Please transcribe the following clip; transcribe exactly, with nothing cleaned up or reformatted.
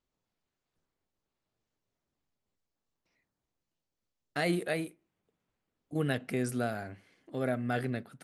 Hay, hay una que es la obra magna